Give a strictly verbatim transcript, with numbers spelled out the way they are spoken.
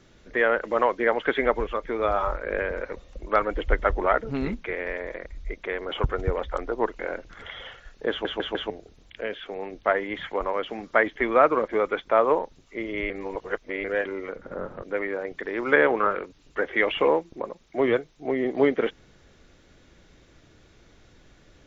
Bueno, digamos que Singapur es una ciudad eh, realmente espectacular uh-huh. y que y que me sorprendió bastante porque es, es, es un es un país, bueno, es un país ciudad, una ciudad-estado y un nivel uh, de vida increíble, una, precioso, bueno, muy bien, muy muy interesante.